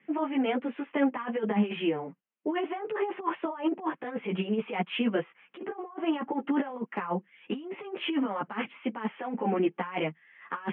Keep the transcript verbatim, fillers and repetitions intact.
desenvolvimento sustentável da região. O evento reforçou a importância de iniciativas que promovem a cultura local e incentivam a participação comunitária, a